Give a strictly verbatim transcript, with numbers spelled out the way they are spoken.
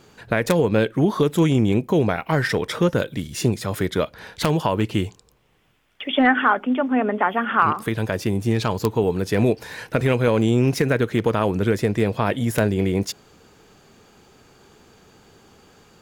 来教我们如何做一名购买二手车的理性消费者。上午好 Vicky。主持人好，听众朋友们早上好、嗯、非常感谢您今天上午做客我们的节目。那听众朋友，您现在就可以拨打我们的热线电话一三零零